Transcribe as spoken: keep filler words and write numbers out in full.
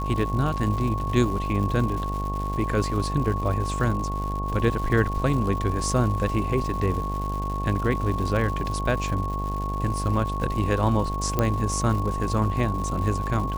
he did not indeed do what he intended, because he was hindered by his friends, but it appeared plainly to his son that he hated David, and greatly desired to dispatch him, insomuch that he had almost slain his son with his own hands on his account.